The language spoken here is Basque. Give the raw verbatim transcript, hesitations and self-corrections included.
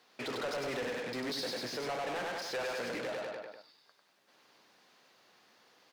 iturkatzen diren dibizen izendapenak zehazten dira.